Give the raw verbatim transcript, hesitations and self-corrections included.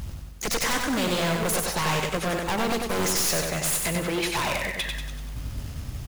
The decalcomania was applied over an already glazed surface and refired.